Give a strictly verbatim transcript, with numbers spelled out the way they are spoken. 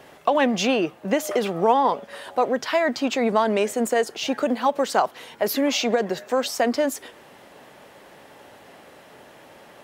O M G, this is wrong. But retired teacher Yvonne Mason says she couldn't help herself. As soon as she read the first sentence,